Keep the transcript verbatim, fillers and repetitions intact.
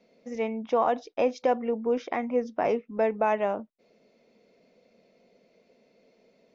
President George H W Bush and his wife Barbara.